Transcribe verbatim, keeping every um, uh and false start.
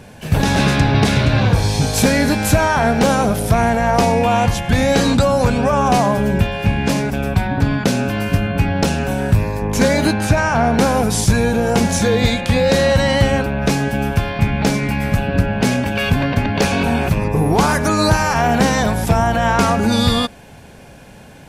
Take the time to find out what's been going wrong. Take the time to sit and take it in. Walk the line and find out who